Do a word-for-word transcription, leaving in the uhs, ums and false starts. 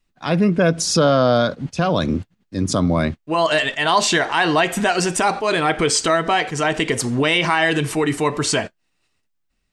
I think that's uh, telling in some way. Well, and, and I'll share. I liked that was a top one, and I put a star by it because I think it's way higher than forty-four percent.